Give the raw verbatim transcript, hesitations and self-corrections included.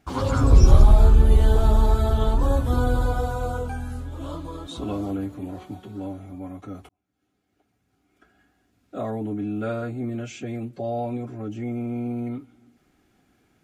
السلام عليكم ورحمة الله وبركاته. أعوذ بالله من الشيطان الرجيم.